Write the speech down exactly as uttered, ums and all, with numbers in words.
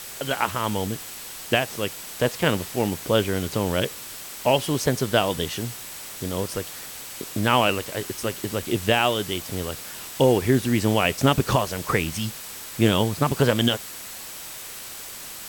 the aha moment. That's like, that's kind of a form of pleasure in its own right. Also a sense of validation. You know, it's like, now I like, it's like, it's like, it validates me like, oh, here's the reason why. It's not because I'm crazy. You know, it's not because I'm a nut.